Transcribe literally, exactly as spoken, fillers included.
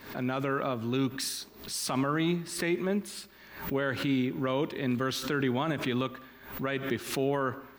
another of Luke's summary statements, where he wrote in verse thirty-one, if you look right before